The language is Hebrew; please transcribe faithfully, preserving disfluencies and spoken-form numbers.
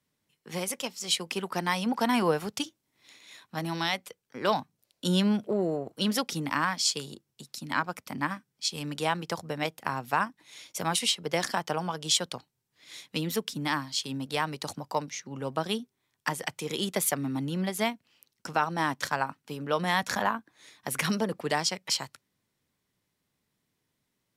ואיזה כיף זה שהוא כאילו קנה, אם הוא קנה, הוא אוהב אותי? ואני אומרת, לא, אם הוא, אם זו קנאה שהיא קנאה בקטנה, שהיא מגיעה מתוך באמת אהבה, זה משהו שבדרך כלל אתה לא מרגיש אותו. ואם זו קנאה שהיא מגיעה מתוך מקום שהוא לא בריא, אז את תראי את הסממנים לזה כבר מההתחלה. ואם לא מההתחלה, אז גם בנקודה ש... שאת